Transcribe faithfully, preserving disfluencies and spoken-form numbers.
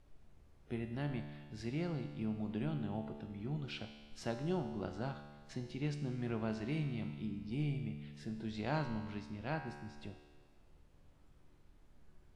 Перед нами зрелый и умудренный опытом юноша, с огнем в глазах, с интересным мировоззрением и идеями, с энтузиазмом, жизнерадостностью.